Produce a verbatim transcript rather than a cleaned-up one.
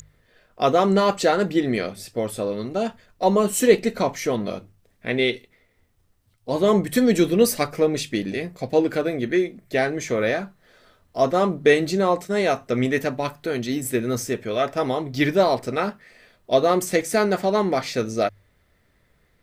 Adam ne yapacağını bilmiyor spor salonunda ama sürekli kapşonlu. Hani adam bütün vücudunu saklamış bildiğin. Kapalı kadın gibi gelmiş oraya. Adam bencin altına yattı. Millete baktı, önce izledi nasıl yapıyorlar. Tamam, girdi altına. Adam seksenle falan başladı zaten.